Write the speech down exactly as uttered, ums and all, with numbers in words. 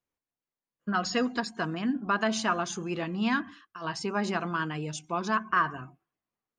En el seu testament va deixar la sobirania a la seva germana i esposa Ada.